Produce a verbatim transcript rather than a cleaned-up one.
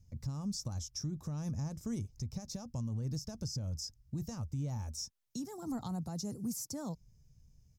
dot com slash true crime ad free to catch up on the latest episodes without the ads. Even when we're on a budget, we still